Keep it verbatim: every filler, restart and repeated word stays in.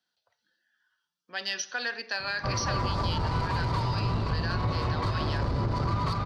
Baina euskal herritarrak ez al ginen okerrago, igorrerantz eta guaia?